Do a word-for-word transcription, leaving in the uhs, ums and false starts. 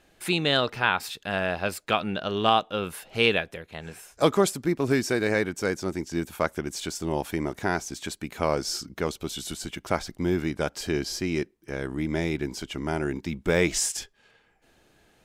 female cast uh, has gotten a lot of hate out there, Kenneth. Of course, the people who say they hate it say it's nothing to do with the fact that it's just an all-female cast. It's just because Ghostbusters was such a classic movie that to see it uh, remade in such a manner and debased